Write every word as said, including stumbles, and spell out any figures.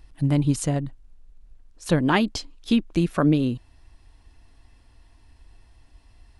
And then he said, "Sir Knight, keep thee from me."